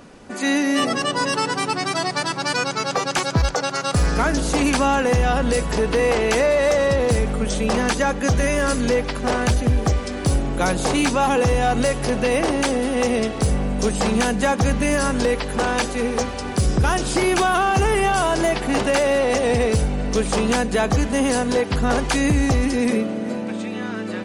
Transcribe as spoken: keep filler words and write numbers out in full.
कांशी वाले आ लिख दे खुशियां जगदे लेखां च, कांशी वाले आ लिख दे खुशियां जगदे लेखां च, कांशी वाले आ लिख दे खुशियां जगदे लेखां च।